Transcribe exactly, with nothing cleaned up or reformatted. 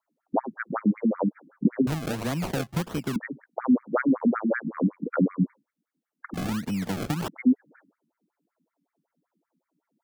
Samstag Patrick und ich